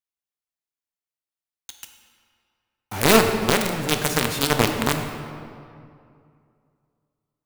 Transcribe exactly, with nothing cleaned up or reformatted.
A yau wannan zai kasance batu